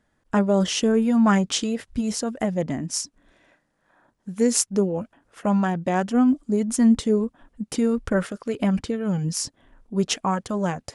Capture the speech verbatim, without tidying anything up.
I will show you my chief piece of evidence. This door from my bedroom leads into two perfectly empty rooms, which are to let.